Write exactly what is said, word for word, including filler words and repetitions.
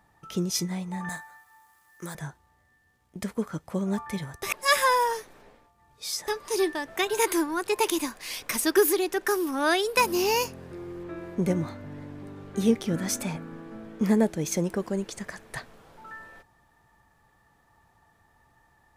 気にしないナナ。まだどこか怖がってるわ。カップルばっかりだと思ってたけど、家族連れとかも多いんだね。でも勇気を出してナナと一緒にここに来たかった。